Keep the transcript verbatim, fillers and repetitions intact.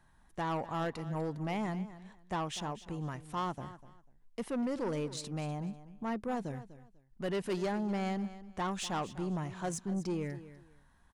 Thou art an old man, thou shalt be my father. If a middle-aged man, my brother. But if a young man, thou shalt be my husband dear.